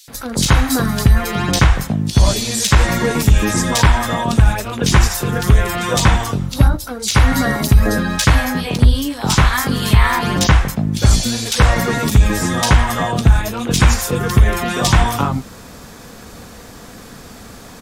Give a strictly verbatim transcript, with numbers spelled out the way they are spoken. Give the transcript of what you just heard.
On Shine Party in the street with the heat's on. All night on the beach till the break of dawn. Welcome to my room. Bienvenido a mi área. Dancing in the club with the heat's on. All night on the beach till the break of dawn. I'm